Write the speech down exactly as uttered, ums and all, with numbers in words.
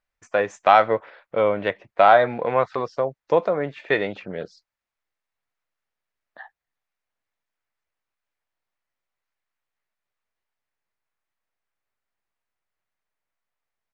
Está estável onde é que tá, é uma solução totalmente diferente mesmo.